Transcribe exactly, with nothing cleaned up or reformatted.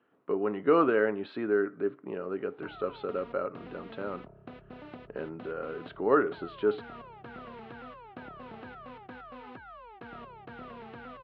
But when you go there and you see their, they've, you know, they got their stuff set up out in downtown, and uh, it's gorgeous. It's just